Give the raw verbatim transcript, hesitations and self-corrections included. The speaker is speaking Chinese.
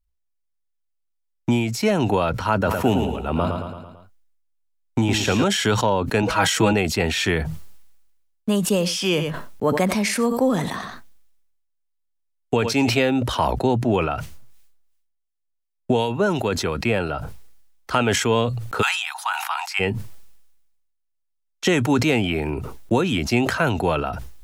你见过他的父母了吗？你什么时候跟他说那件事？那件事我跟他说过了。我今天跑过步了。我问过酒店了，他们说可以换房间。这部电影我已经看过了。